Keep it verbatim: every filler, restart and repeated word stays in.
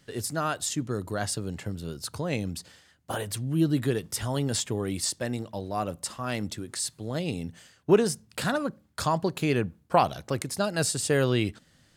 It's not super aggressive in terms of its claims, but it's really good at telling a story, spending a lot of time to explain what is kind of a complicated product. Like, it's not necessarily